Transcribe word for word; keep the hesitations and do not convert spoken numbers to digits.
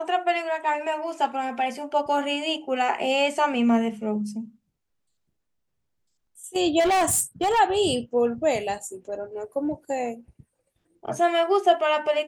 Otra película que a mí me gusta, pero me parece un poco ridícula, es esa misma de Frozen. Sí, yo las, yo la vi por verla, sí, pero no es como que, O sea, me gusta, pero la película